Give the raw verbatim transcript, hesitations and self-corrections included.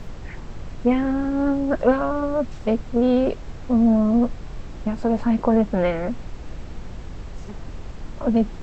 いやー、うわー、素敵。うん。いや、それ最高ですね。めっ